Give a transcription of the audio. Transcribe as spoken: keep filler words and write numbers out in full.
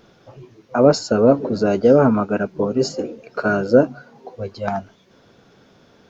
abasaba kuzajya bahamagara polisi ikaza kubajyana